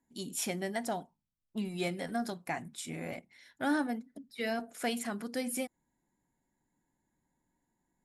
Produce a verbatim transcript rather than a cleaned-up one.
以前的那种语言的那种感觉，然后他们就觉得非常不对劲。